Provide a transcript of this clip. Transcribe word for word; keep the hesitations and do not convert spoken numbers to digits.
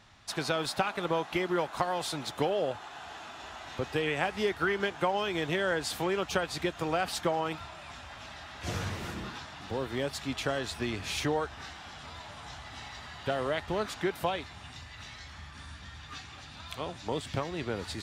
Because I was talking about Gabriel Carlsson's goal, but they had the agreement going, and here as Foligno tries to get the lefts going, Borowiecki tries the short direct ones. Good fight. Oh, most penalty minutes. He's